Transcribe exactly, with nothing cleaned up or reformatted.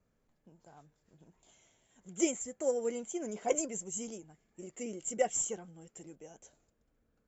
Да. В день Святого Валентина не ходи без вазелина. Или ты, или тебя все равно это любят.